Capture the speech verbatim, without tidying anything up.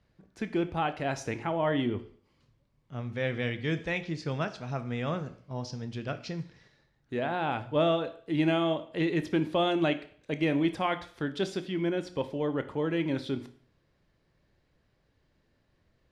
to Good Podcasting. How are you? I'm very, very good. Thank you so much for having me on. Awesome introduction. Yeah. Well, you know, it, it's been fun. Like, again, we talked for just a few minutes before recording, and it's been